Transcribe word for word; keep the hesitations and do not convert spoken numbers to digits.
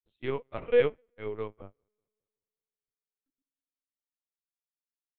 arreu Europa.